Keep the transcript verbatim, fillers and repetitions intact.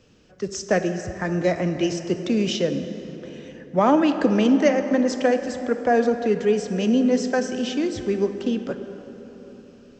Studies, hunger and destitution. While we commend the Administrator's proposal to address many NSFAS issues, we will keep